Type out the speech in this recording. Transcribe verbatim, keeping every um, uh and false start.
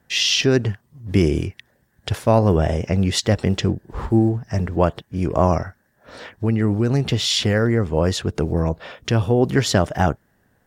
should be to fall away and you step into who and what you are. When you're willing to share your voice with the world, to hold yourself out